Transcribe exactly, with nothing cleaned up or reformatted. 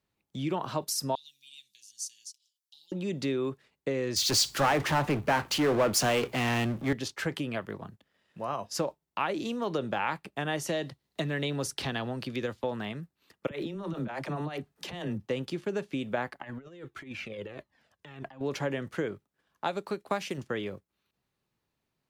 You don't help small and medium businesses. All you do is just drive traffic back to your website, and you're just tricking everyone. Wow. So I emailed them back and I said, and their name was Ken. I won't give you their full name, but I emailed them back and I'm like, Ken, thank you for the feedback. I really appreciate it. And I will try to improve. I have a quick question for you.